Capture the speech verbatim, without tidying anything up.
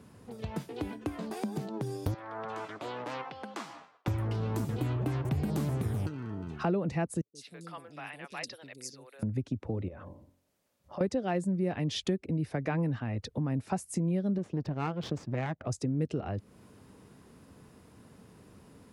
Hallo und herzlich willkommen bei einer weiteren Episode von Wikipedia. Heute reisen wir ein Stück in die Vergangenheit, um ein faszinierendes literarisches Werk aus dem Mittelalter